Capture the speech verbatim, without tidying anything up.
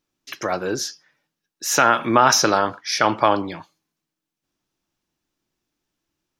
Brothers, Saint-Marcellin Champagnon.